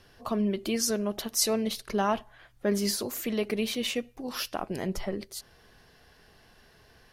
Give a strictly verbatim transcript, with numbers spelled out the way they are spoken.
kommt mit dieser Notation nicht klar, weil sie so viele griechische Buchstaben enthält.